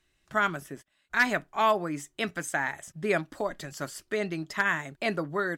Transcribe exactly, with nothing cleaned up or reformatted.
promises. I have always emphasized the importance of spending time in the Word